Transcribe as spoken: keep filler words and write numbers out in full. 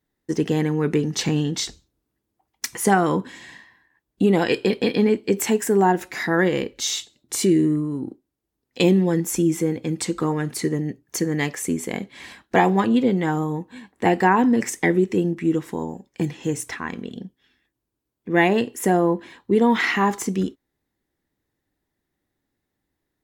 it again and we're being changed. So, you know, it, it, and it, it takes a lot of courage to end one season and to go into the to the next season. But I want you to know that God makes everything beautiful in his timing, right? So we don't have to be